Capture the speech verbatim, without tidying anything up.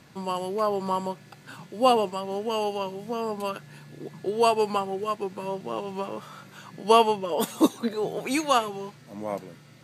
Mama, wobble, mama, wobble, mama, wobble, mama, wobble, mama, wobble, mama, wobble, mama, wobble, mama, wobble, mama. You wobble. I'm wobbling.